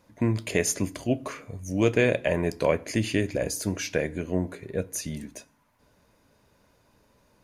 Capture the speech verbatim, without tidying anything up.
Im Kesseldruck wurde eine deutliche Leistungssteigerung erzielt.